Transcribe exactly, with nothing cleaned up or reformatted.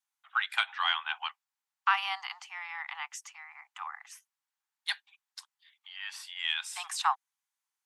Pretty cut and dry on that one. High-end interior and exterior doors. Yep. Yes, yes. Thanks, Charles.